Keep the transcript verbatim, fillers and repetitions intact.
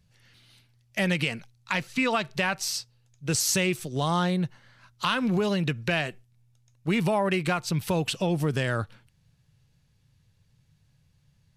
And again, I feel like that's the safe line. I'm willing to bet we've already got some folks over there